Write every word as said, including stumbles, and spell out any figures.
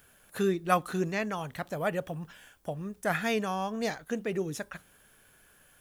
คือเราคืนแน่นอนครับแต่ว่าเดี๋ยวผมผมจะให้น้องเนี่ยขึ้นไปดูสัก